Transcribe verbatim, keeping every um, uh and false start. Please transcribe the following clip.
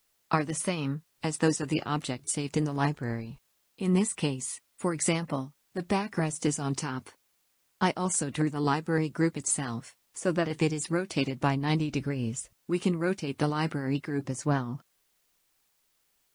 are the same as those of the object saved in the library. In this case, for example, the backrest is on top. I also drew the library group itself, so that if it is rotated by ninety degrees, we can rotate the library group as well.